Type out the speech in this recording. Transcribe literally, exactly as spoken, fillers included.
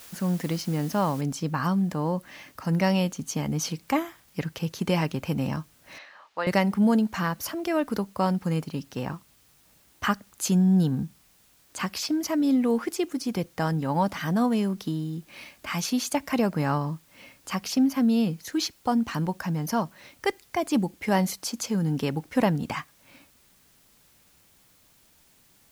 방송 들으시면서 왠지 마음도 건강해지지 않으실까? 이렇게 기대하게 되네요. 월간 굿모닝 팝 삼 개월 구독권 보내드릴게요. 박진님, 작심삼일로 흐지부지 됐던 영어 단어 외우기 다시 시작하려고요. 작심삼일 수십 번 반복하면서 끝까지 목표한 수치 채우는 게 목표랍니다.